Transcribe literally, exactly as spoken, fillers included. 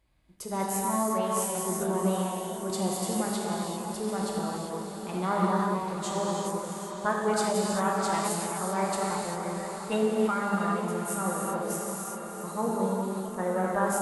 To that small race of the blue man, which has too much money, too much money, and not enough neck and shoulders, but which has a broad chest, a large back, daily farm runnings and solid hooves, a homely but a robust